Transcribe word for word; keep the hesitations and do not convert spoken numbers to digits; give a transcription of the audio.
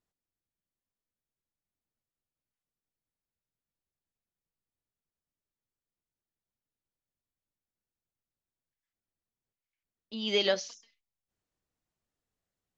Y de los,